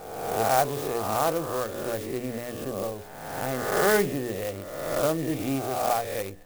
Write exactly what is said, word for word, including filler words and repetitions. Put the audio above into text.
I urge you today, come to Jesus by faith.